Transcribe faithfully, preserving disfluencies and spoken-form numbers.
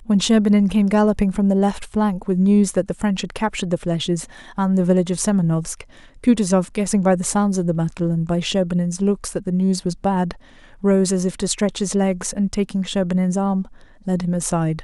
When Sherbinin came galloping from the left flank with news that the French had captured the flèches and the village of Semenovsk, Kutuzov, guessing by the sounds of the battle and by Sherbinin's looks that the news was bad, rose as if to stretch his legs, and taking Sherbinin's arm, led him aside.